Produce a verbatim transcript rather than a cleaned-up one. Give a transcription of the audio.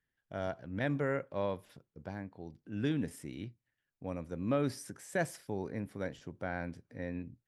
uh, a member of a band called Lunacy, one of the most successful, influential band in